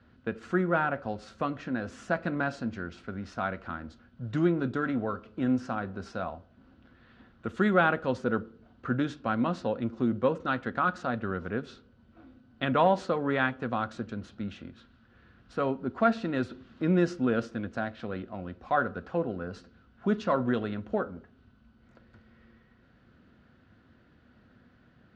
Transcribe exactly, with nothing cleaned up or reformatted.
that free radicals function as second messengers for these cytokines, doing the dirty work inside the cell. The free radicals that are produced by muscle include both nitric oxide derivatives and also reactive oxygen species. So the question is, in this list, and it's actually only part of the total list, which are really important?